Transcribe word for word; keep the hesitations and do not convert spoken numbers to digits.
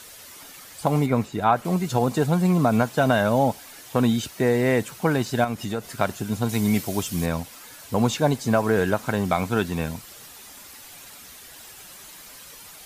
성미경 씨, 아, 쫑디 저번주에 선생님 만났잖아요. 저는 이십 대에 초콜릿이랑 디저트 가르쳐준 선생님이 보고 싶네요. 너무 시간이 지나버려 연락하려니 망설여지네요.